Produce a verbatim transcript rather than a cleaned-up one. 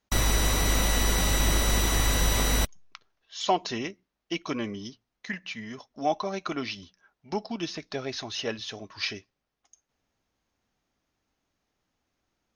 Santé, économie, culture ou encore écologie, beaucoup de secteurs essentiels seront touchés.